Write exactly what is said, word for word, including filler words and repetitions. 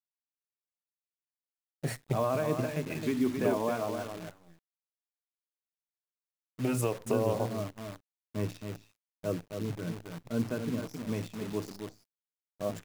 اه قريت الفيديو بتاعه وين على بالظبط اه. اه اه ماشي ماشي. يلا يلا انت ماشي. بص بص اه